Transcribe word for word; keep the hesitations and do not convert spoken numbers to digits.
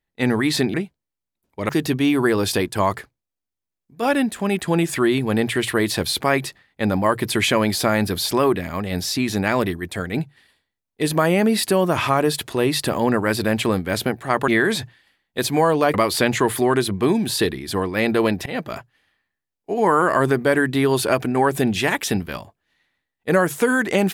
In recent years, what appeared to be real estate talk. But in twenty twenty-three, when interest rates have spiked and the markets are showing signs of slowdown and seasonality returning, is Miami still the hottest place to own a residential investment property? Years? It's more like about Central Florida's boom cities, Orlando and Tampa. Or are the better deals up north in Jacksonville? In our third and